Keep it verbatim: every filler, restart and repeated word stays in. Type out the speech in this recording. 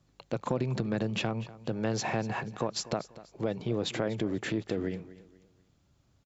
According to Madam Chang, the man's hand had got stuck when he was trying to retrieve the ring.